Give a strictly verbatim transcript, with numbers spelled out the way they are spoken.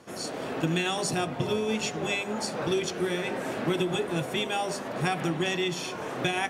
The males have bluish wings, bluish gray, where the, the females have the reddish back.